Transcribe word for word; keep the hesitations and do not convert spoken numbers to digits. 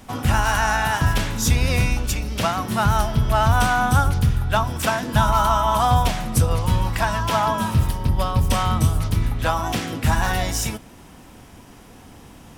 看心情茫茫，让烦恼走开，让开心。